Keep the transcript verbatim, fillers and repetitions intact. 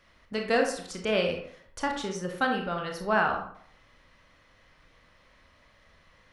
The ghost of today touches the funny bone as well.